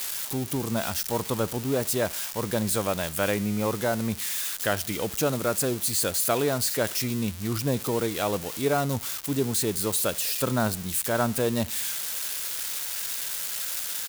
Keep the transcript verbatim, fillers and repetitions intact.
Kultúrne a športové podujatia organizované verejnými orgánmi. Každý občan vracajúci sa z Talianska, Číny, Južnej Kórey alebo Iránu bude musieť zostať štrnásť dní v karanténe.